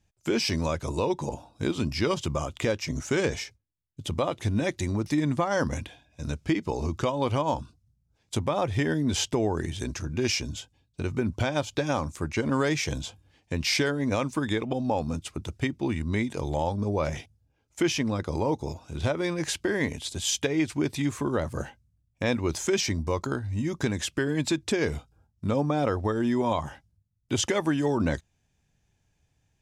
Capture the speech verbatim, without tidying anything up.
Fishing like a local isn't just about catching fish. It's about connecting with the environment and the people who call it home. It's about hearing the stories and traditions that have been passed down for generations and sharing unforgettable moments with the people you meet along the way. Fishing like a local is having an experience that stays with you forever. And with Fishing Booker, you can experience it too, no matter where you are. Discover your next